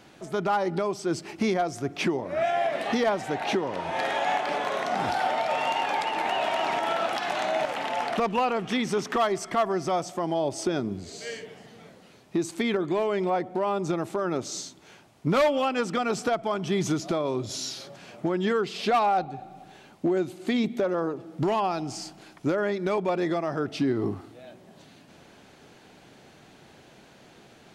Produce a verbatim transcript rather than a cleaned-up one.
The diagnosis, he has the cure. He has the cure. The blood of Jesus Christ covers us from all sins. His feet are glowing like bronze in a furnace. No one is going to step on Jesus' toes. When you're shod with feet that are bronze, there ain't nobody going to hurt you.